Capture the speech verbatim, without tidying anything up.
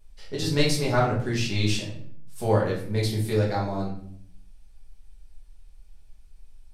it just makes me have an appreciation for it. It makes me feel like I'm on